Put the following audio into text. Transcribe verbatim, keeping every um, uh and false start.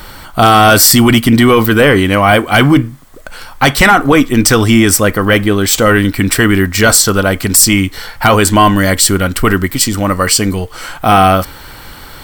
uh, see what he can do over there. You know, I, I would, I cannot wait until he is like a regular starting contributor, just so that I can see how his mom reacts to it on Twitter, because she's one of our single uh,